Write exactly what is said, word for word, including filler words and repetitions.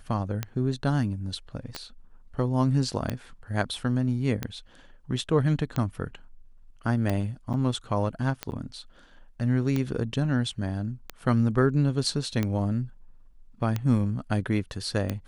father, who is dying in this place. Prolong his life, perhaps for many years. Restore him to comfort. I may almost call it affluence, and relieve a generous man from the burden of assisting one by whom, I grieve to say,